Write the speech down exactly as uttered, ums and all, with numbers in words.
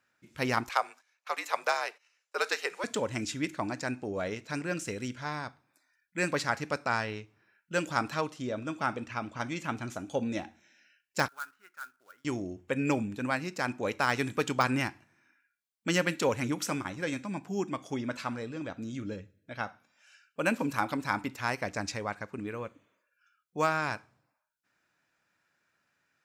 พยายามทำเท่าที่ทำได้แต่เราจะเห็นว่าโจทย์แห่งชีวิตของอาจารย์ป่วยทั้งเรื่องเสรีภาพเรื่องประชาธิปไตยเรื่องความเท่าเทียมเรื่องความเป็นธรรมความยุติธรรมทางสังคมเนี่ยจากวันที่อาจารย์ป่วยอยู่เป็นหนุ่มจนวันที่อาจารย์ป่วยตายจนถึงปัจจุบันเนี่ยมันยังเป็นโจทย์แห่งยุคสมัยที่เรายังต้องมาพูดมาคุยมาทำอะไรเรื่องแบบนี้อยู่เลยนะครับวันนั้นผมถามคำถามปิดท้ายกับอาจารย์ชัยวัฒน์ครับคุณวิโรจน์ว่า